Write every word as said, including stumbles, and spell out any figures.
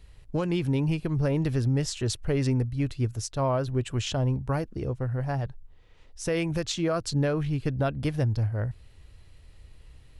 One evening he complained of his mistress praising the beauty of the stars which were shining brightly over her head, saying that she ought to know he could not give them to her.